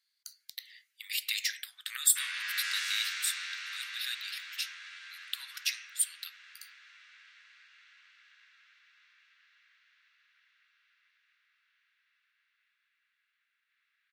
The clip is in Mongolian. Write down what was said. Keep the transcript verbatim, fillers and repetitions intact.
Эмэгтэйчүүд хөвдгнөөс нөхөдтэй нийлэмсэн ойрмолоо нийлүүлж өвдгөө хүчин суудаг.